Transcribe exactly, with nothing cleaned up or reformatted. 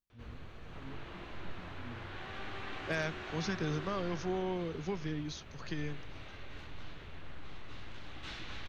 É, com certeza. Não, eu vou, eu vou ver isso, porque